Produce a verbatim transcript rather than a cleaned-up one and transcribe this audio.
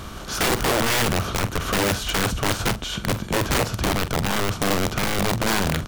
So proud of, like the first chest was such intensity that the boy was now entirely blind.